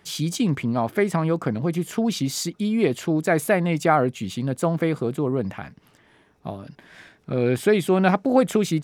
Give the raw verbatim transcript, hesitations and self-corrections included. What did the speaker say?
习近平啊，非常有可能会去出席十一月初在塞内加尔举行的中非合作论坛哦，呃，所以说呢，他不会出席